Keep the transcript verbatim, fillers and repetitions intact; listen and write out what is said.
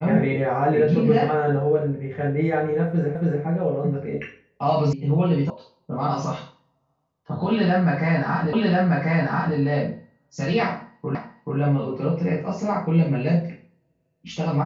يعني علي ده الجيل التوتال ده. بمعنى ان هو اللي بيخليه يعني ينفذ الحاجه، ولا قصدك ايه؟ اه بس هو اللي بيطلع بمعنى اصح. فكل لما كان عقل كل لما كان عقل اللاب سريع، كل كل لما الاوتويات طلعت اسرع، كل لما اللاب يشتغل